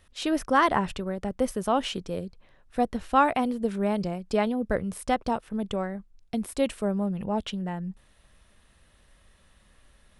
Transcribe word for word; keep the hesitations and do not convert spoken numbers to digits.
She was glad afterward that this is all she did, for at the far end of the veranda, Daniel Burton stepped out from a door and stood for a moment watching them.